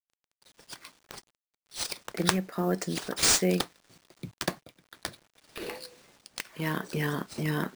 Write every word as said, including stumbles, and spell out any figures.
The Neapolitans, let's see. Yeah, yeah, yeah.